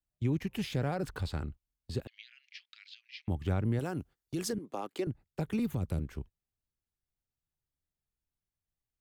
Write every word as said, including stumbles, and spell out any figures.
یہ وچھِتھ چھ شرارت کھسان زِ امیرن چھ قرضو نش مۄکجار میلان ییٚلہ زن باقین تکلیف واتان چھ۔